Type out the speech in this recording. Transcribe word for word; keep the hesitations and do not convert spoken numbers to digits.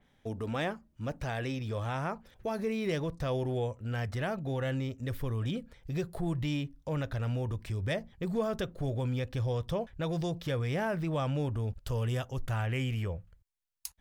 Ũndũ maya matarĩirio haha wagĩrĩire gũtaũrwo na njĩra ngũrani nĩ bũrũri, gĩkundi ona kana mũndũ kĩũmbe nĩguo ahote kuogomia kĩhoto na gũthũkia wĩyathi wa mũndũ ta ũrĩa ũtarĩirio.